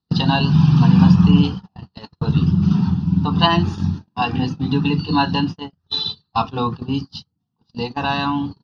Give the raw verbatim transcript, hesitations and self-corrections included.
Channel money मस्ती and story. तो friends, आज मैं इस वीडियो क्लिप के माध्यम से आप लोगों के बीच कुछ लेकर आया हूँ